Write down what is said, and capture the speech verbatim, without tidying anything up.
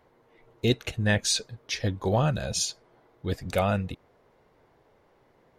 It connects Chaguanas with Gondi.